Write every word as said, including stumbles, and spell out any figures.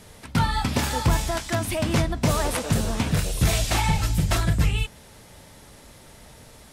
But what the girls hate and the boys adore.